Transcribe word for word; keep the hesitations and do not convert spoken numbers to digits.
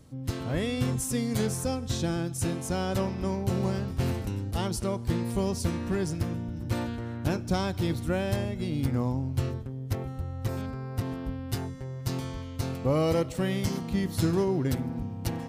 I ain't seen the sunshine since I don't know when. I'm stuck in Folsom Prison and time keeps dragging on. But a train keeps a rolling